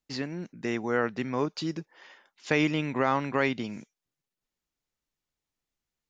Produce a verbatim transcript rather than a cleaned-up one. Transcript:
season they were demoted, failing ground grading.